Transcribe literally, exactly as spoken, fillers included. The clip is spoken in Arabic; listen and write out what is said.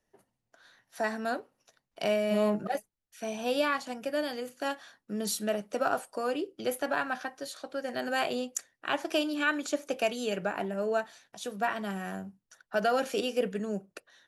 فاهمة؟ آه اه. بس فهي عشان كده انا لسه مش مرتبة افكاري، لسه بقى ما خدتش خطوة ان انا بقى ايه، عارفة، كأني هعمل شيفت كارير بقى، اللي هو اشوف بقى انا هدور في ايه غير بنوك.